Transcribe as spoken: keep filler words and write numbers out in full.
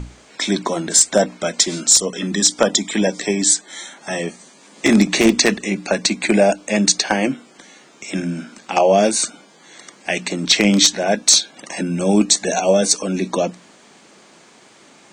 click on the start button. So in this particular case, I've indicated a particular end time in hours. I can change that and note the hours only go up